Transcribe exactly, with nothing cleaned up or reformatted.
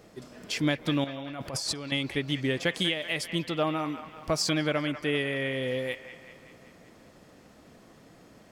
ci mettono una passione incredibile. C'è chi è, è spinto da una passione veramente